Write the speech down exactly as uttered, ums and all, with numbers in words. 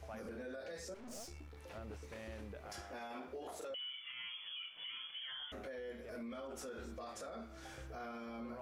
flavor. Vanilla essence. Understand. Uh, um, also prepared yep. melted butter. Um,